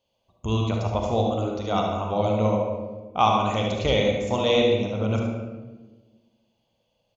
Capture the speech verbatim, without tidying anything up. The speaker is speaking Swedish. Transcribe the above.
brukar tappa formen lite grann. Han var ändå ja, men helt okej från ledningen.